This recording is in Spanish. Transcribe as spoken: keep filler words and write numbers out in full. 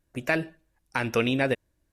capital, Antonina de